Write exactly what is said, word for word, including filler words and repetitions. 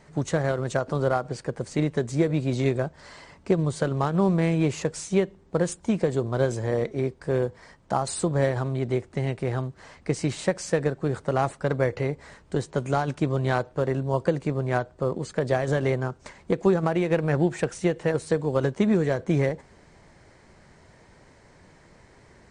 पूछा है और मैं चाहता हूँ ज़रा आप इसका तफसीली तज्ज़िया भी कीजिएगा कि मुसलमानों में ये शख्सियत परस्ती का जो मरज़ है, एक तासुब है, हम ये देखते हैं कि हम किसी शख्स से अगर कोई इख्तलाफ कर बैठे तो इस्तदलाल की बुनियाद पर, इल्म व अक़ल की बुनियाद पर उसका जायज़ा लेना, या कोई हमारी अगर महबूब शख्सियत है उससे कोई गलती भी हो जाती है